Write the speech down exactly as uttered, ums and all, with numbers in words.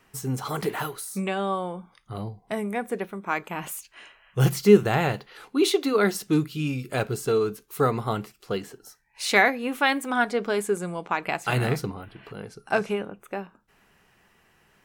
Wilson's Haunted House. No. Oh. I think that's a different podcast. Let's do that. We should do our spooky episodes from haunted places. Sure. You find some haunted places and we'll podcast. I know there. some haunted places. Okay, let's go.